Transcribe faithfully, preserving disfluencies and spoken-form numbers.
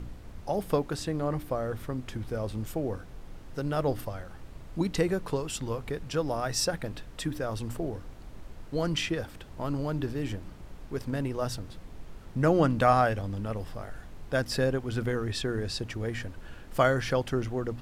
all focusing on a fire from two thousand four, the Nuttall Fire. We take a close look at July second, two thousand four. One shift on one division, with many lessons. No one died on the Nuttall Fire. That said, it was a very serious situation. Fire shelters were deployed.